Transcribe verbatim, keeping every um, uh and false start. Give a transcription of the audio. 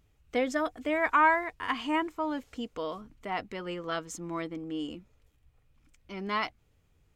There's a, there are a handful of people that Billy loves more than me. And that